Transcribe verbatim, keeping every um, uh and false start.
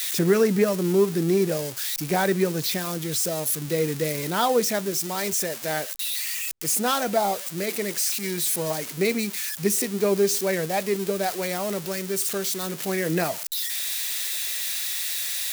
To really be able to move the needle, you got to be able to challenge yourself from day to day. And I always have this mindset that it's not about making an excuse for like, maybe this didn't go this way or that didn't go that way. I want to blame this person on the point here. No.